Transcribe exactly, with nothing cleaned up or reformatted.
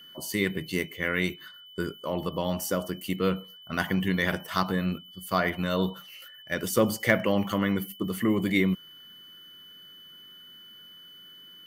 see it by Jake Carey, the, all the ball on Celtic keeper, and Akintunde had to tap in for five nil. Uh, the subs kept on coming with the flow of the game.